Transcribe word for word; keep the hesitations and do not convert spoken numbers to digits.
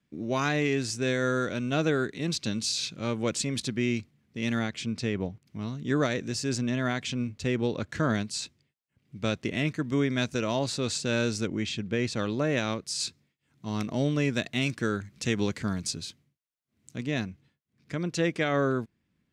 why is there another instance of what seems to be the interaction table? Well, you're right, this is an interaction table occurrence, but the anchor buoy method also says that we should base our layouts on only the anchor table occurrences. Again, come and take our